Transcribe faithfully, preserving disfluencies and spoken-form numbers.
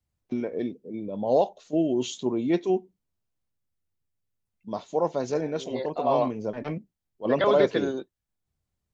مواقفه واسطوريته محفوره في اذهان الناس ومرتبطه معاهم من زمان، ولا انت رايك ايه؟